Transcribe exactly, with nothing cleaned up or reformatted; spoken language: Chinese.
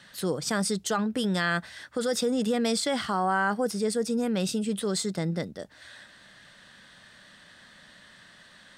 做，像是装病啊，或者说前几天没睡好啊，或直接说今天没兴趣做事等等的。